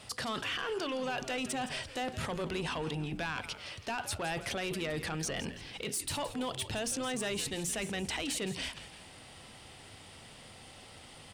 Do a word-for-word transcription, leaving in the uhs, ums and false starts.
can't handle all that data, they're probably holding you back. That's where Klaviyo comes in. Its top-notch personalization and segmentation